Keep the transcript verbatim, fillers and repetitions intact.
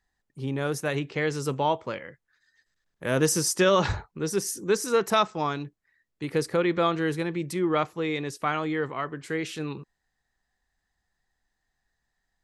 he knows that he cares as a ball player. Uh, this is still this is this is a tough one because Cody Bellinger is going to be due roughly in his final year of arbitration